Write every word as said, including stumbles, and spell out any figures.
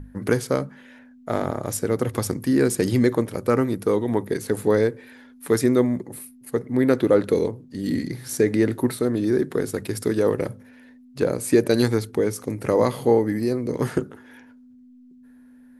empresa a hacer otras pasantías y allí me contrataron y todo como que se fue, fue siendo, mu- fue muy natural todo y seguí el curso de mi vida y pues aquí estoy ahora, ya siete años después, con trabajo, viviendo.